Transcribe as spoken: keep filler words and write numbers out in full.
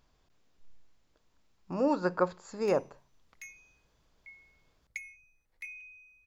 музыка в цвет